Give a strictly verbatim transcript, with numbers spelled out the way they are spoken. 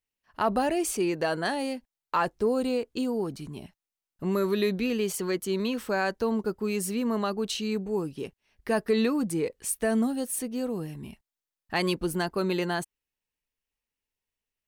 об Аресе и Данае, о Торе и Одине. Мы влюбились в эти мифы о том, как уязвимы могучие боги, как люди становятся героями. Они познакомили нас